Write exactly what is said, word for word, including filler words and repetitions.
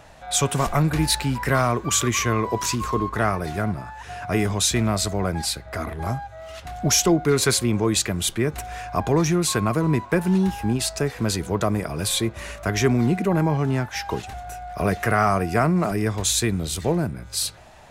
Sotva anglický král uslyšel o příchodu krále Jana a jeho syna zvolence Karla, ustoupil se svým vojskem zpět a položil se na velmi pevných místech mezi vodami a lesy, takže mu nikdo nemohl nějak škodit. Ale král Jan a jeho syn zvolenec